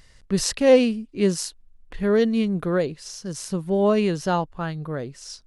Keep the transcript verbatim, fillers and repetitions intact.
Biscay is Pyrenean grace, as Savoy is Alpine grace.